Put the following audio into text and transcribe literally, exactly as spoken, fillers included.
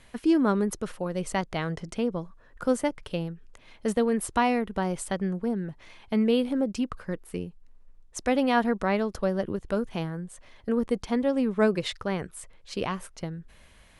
A few moments before they sat down to table, Cosette came, as though inspired by a sudden whim, and made him a deep curtsy. Spreading out her bridal toilet with both hands, and with a tenderly roguish glance, she asked him,